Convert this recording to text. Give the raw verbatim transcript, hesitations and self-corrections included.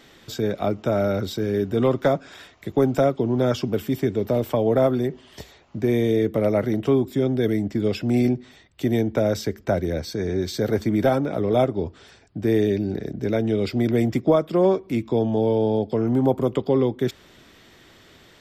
Altas de Lorca, que cuenta con una superficie total favorable de, para la reintroducción de veintidós mil quinientas hectáreas. Eh, se recibirán a lo largo del, del año dos mil veinticuatro y como con el mismo protocolo que